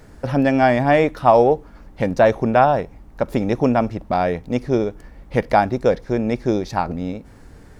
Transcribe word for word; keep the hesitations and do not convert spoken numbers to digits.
จะทำยังไงให้เขาเห็นใจคุณได้กับสิ่งที่คุณทำผิดไปนี่คือเหตุการณ์ที่เกิดขึ้นนี่คือฉากนี้